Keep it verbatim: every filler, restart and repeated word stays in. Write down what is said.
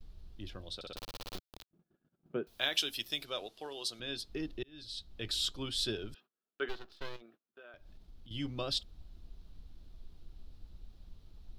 Eternal System. But actually, if you think about what pluralism is, it is exclusive because it's saying that you must